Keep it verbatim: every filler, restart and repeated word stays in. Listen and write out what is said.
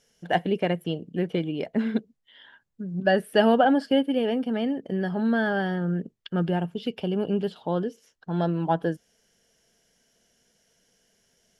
بتقفلي كراتين literally. بس هو بقى مشكلة اليابان كمان ان هم ما بيعرفوش يتكلموا انجليش خالص، هم معتز